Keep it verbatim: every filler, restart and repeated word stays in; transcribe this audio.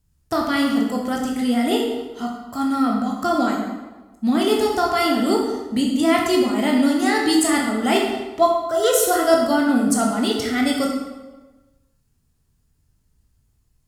तपाईँहरूको प्रतिक्रियाले हक्क न बक्क भयो। मैले त तपाईँहरू विद्यार्थी भएर नयाँ विचारहरूलाई पक्कै स्वागत गर्नुहुन्छ भनी ठानेको